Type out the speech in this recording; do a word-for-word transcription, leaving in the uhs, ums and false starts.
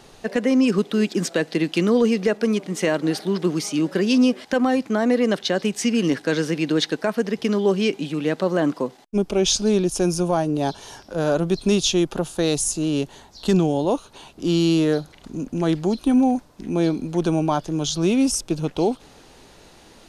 Академії готують інспекторів-кінологів для пенітенціарної служби в усій Україні та мають наміри навчати й цивільних, каже завідувачка кафедри кінології Юлія Павленко. Ми пройшли ліцензування робітничої професії кінолог і в майбутньому ми будемо мати можливість підготовки